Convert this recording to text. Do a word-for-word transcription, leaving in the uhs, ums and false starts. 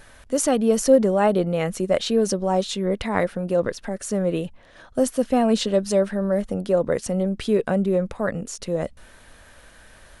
This idea so delighted Nancy that she was obliged to retire from Gilbert's proximity, lest the family should observe her mirth in Gilbert's and impute undue importance to it.